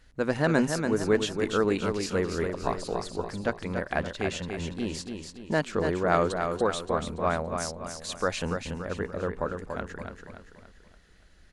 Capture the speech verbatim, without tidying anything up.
The vehemence with which the early anti-slavery apostles were conducting their agitation in the East naturally roused corresponding violence, expression in every other part of the country.